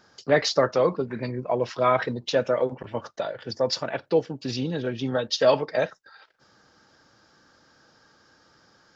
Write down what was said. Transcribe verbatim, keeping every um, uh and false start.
gesprek starten ook. Want ik denk dat alle vragen in de chat daar ook weer van getuigen. Dus dat is gewoon echt tof om te zien. En zo zien wij het zelf ook echt.